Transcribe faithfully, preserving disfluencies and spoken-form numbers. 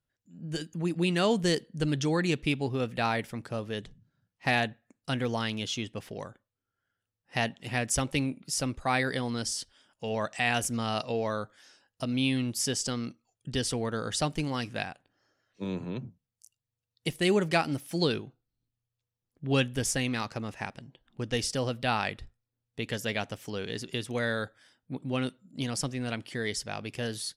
the, we, we know that the majority of people who have died from COVID had underlying issues before, had had something, some prior illness or asthma or immune system disorder or something like that. Mm-hmm. If they would have gotten the flu, would the same outcome have happened? Would they still have died because they got the flu? Is is where one of, you know, something that I'm curious about, because